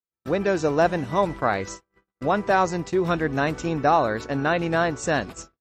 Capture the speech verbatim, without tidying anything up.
Windows eleven Home price, one thousand two hundred nineteen dollars and ninety-nine cents.